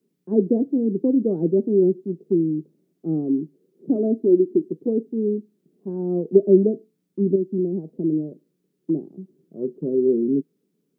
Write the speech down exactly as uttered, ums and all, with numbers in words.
I definitely, before we go, I definitely want you to um, tell us where we can support you, how, and what events you may have coming up now. Okay, well,